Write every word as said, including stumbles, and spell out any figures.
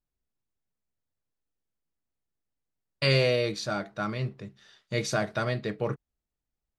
Exactamente, exactamente.